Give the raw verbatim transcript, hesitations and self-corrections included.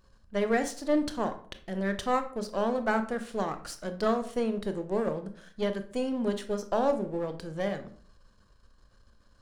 They rested and talked, and their talk was all about their flocks, a dull theme to the world, yet a theme which was all the world to them.